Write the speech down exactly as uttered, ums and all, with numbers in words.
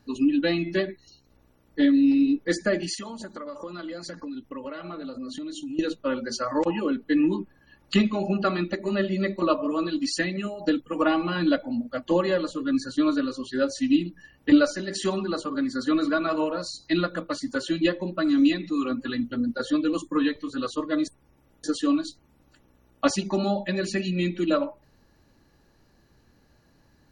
dos mil veinte. En esta edición se trabajó en alianza con el Programa de las Naciones Unidas para el Desarrollo, el P N U D, quien conjuntamente con el I N E colaboró en el diseño del programa, en la convocatoria de las organizaciones de la sociedad civil, en la selección de las organizaciones ganadoras, en la capacitación y acompañamiento durante la implementación de los proyectos de las organizaciones, así como en el seguimiento y la